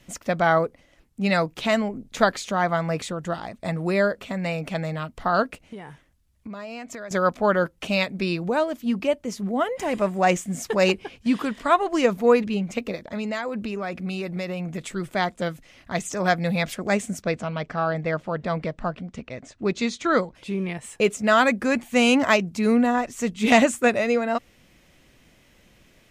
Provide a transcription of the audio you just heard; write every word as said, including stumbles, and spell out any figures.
asked about, you know, can trucks drive on Lakeshore Drive and where can they and can they not park? Yeah. My answer as a reporter can't be, well, if you get this one type of license plate, you could probably avoid being ticketed. I mean, that would be like me admitting the true fact of I still have New Hampshire license plates on my car and therefore don't get parking tickets, which is true. Genius. It's not a good thing. I do not suggest that anyone else